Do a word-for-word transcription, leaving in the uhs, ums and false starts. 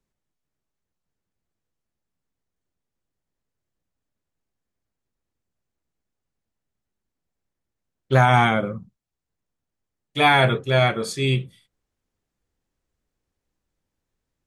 Claro, claro, claro, sí.